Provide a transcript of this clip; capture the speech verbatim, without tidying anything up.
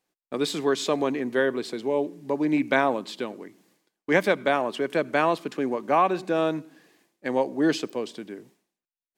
Now, this is where someone invariably says, well, but we need balance, don't we? We have to have balance. We have to have balance between what God has done and what we're supposed to do.